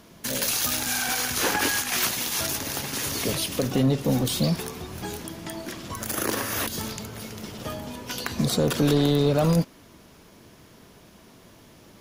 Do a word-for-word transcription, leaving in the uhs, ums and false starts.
Oke, seperti ini bungkusnya. Ini saya beli RAM